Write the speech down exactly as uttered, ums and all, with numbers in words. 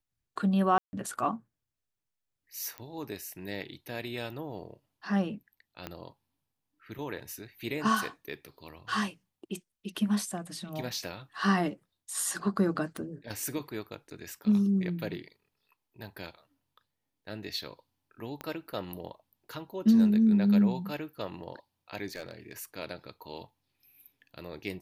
国はあるんですか？そうですね。イタリアの、はい。あの、フローレンス、フィレンツェっあ、てところ、はい。い、行きました、私行きまも。した？はい。すごく良かったです。いや、すごく良かったですうか？やっぱん。り、なんか、なんでしょう。ローカル感も、観光うんう地なんだけど、なんかローんカル感もあるじゃないですか。なんかこう、あの、現